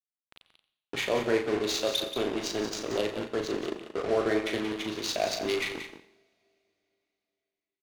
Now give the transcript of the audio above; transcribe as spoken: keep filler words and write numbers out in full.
The Shellbreaker was subsequently sentenced to life imprisonment for ordering Trinucci's assassination.